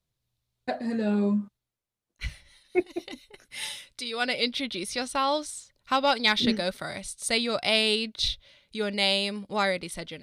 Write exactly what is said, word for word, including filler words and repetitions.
Uh, hello. Do you want to introduce yourselves? How about Nyasha go first? Say your age, your name. Well, I already said your